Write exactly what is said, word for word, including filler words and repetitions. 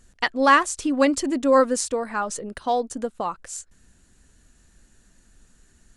At last he went to the door of the storehouse and called to the fox.